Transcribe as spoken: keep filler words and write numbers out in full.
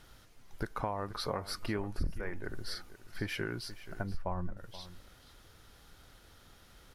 The Kargs are skilled sailors, fishers and farmers.